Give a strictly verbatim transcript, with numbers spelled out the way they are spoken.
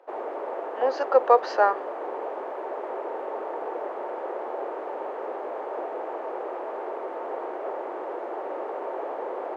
музыка попса